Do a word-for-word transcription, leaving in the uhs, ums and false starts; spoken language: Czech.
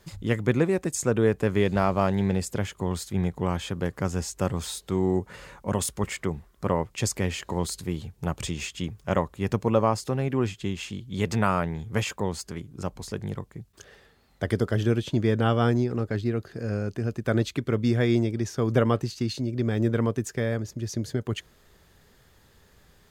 Jak bedlivě teď sledujete vyjednávání ministra školství Mikuláše Beka ze Starostů o rozpočtu pro české školství na příští rok? Je to podle vás to nejdůležitější jednání ve školství za poslední roky? Tak je to každoroční vyjednávání, ono každý rok tyhle ty tanečky probíhají, někdy jsou dramatičtější, někdy méně dramatické. Myslím, že si musíme počkat